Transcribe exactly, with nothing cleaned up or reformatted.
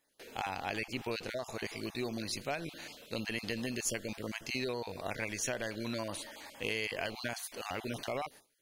a, al equipo de trabajo del Ejecutivo Municipal, donde el Intendente se ha comprometido a realizar algunos, eh, algunas, algunos trabajos